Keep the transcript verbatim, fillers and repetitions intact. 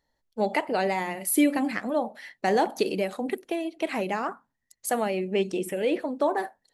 một cách gọi là siêu căng thẳng luôn, và lớp chị đều không thích cái cái thầy đó. Xong rồi vì chị xử lý không tốt á,